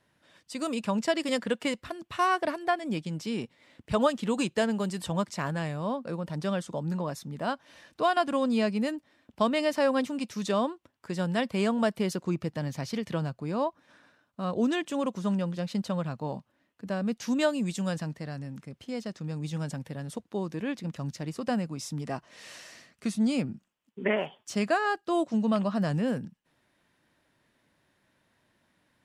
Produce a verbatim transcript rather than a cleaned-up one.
지금 이 경찰이 그냥 그렇게 판, 파악을 한다는 얘기인지 병원 기록이 있다는 건지도 정확치 않아요. 이건 단정할 수가 없는 것 같습니다. 또 하나 들어온 이야기는 범행에 사용한 흉기 두 점 그 전날 대형마트에서 구입했다는 사실을 드러났고요. 어, 오늘 중으로 구속영장 신청을 하고 그다음에 두 명이 위중한 상태라는 그 피해자 두 명 위중한 상태라는 속보들을 지금 경찰이 쏟아내고 있습니다. 교수님. 네. 제가 또 궁금한 거 하나는